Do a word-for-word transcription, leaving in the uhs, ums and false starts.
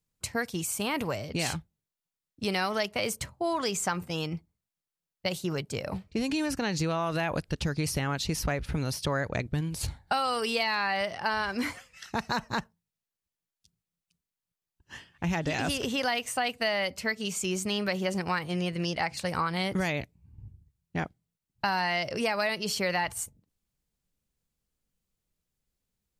turkey sandwich. Yeah. You know, like that is totally something that he would do. Do you think he was going to do all of that with the turkey sandwich he swiped from the store at Wegmans? Oh, yeah. Um, I had to ask. He, he likes like the turkey seasoning, but he doesn't want any of the meat actually on it. Right. Yep. Uh, yeah, why don't you share that?